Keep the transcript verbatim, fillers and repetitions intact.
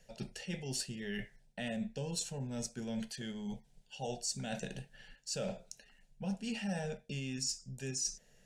the tables here, and those formulas belong to Holt's method. So what we have is this